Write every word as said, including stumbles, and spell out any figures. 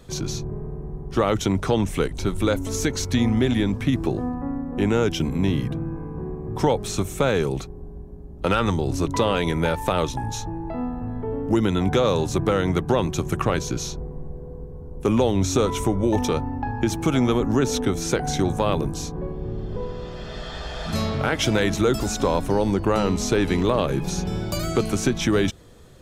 Drought and conflict have left sixteen million people in urgent need. Crops have failed, and animals are dying in their thousands. Women and girls are bearing the brunt of the crisis. The long search for water is putting them at risk of sexual violence. ActionAid's local staff are on the ground saving lives, but the situation